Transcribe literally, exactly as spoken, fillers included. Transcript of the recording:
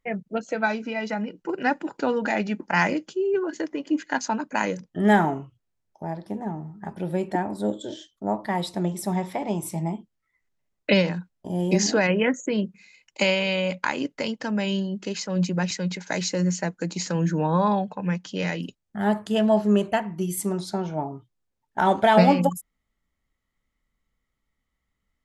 É, você vai viajar nem por não é porque o lugar é de praia que você tem que ficar só na praia. Não, claro que não. Aproveitar os outros locais também que são referência, né. É, É, isso é. E assim, eh, aí tem também questão de bastante festas nessa época de São João, como é que é aí? Aqui é movimentadíssimo no São João. Para onde É. você